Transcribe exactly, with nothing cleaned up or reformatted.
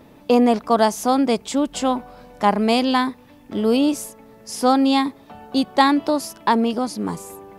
en el corazón de Chucho, Carmela, Luis, Sonia y tantos amigos más.